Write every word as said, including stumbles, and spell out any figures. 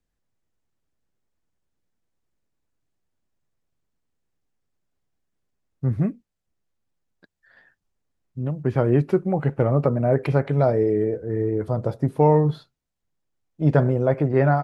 Ujú. No, pues ahí estoy como que esperando también a ver que saquen la de eh, Fantastic Four y también la que llena